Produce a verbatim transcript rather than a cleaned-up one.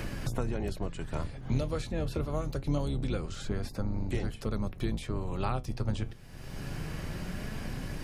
W Stadionie Smoczyka. No właśnie obserwowałem taki mały jubileusz. Jestem Pięć. dyrektorem od pięciu lat i to będzie